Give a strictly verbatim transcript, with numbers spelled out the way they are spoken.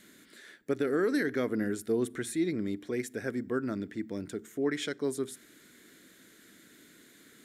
But the earlier governors, those preceding me, placed a heavy burden on the people and took forty shekels of